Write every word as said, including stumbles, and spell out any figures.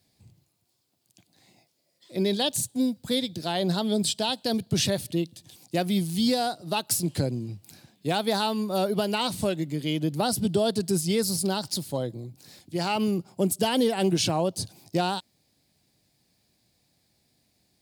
In den letzten Predigtreihen haben wir uns stark damit beschäftigt, ja, wie wir wachsen können. Ja, wir haben äh, über Nachfolge geredet. Was bedeutet es, Jesus nachzufolgen? Wir haben uns Daniel angeschaut, ja,